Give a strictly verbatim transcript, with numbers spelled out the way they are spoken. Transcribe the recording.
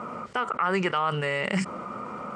딱 아는 게 나왔네.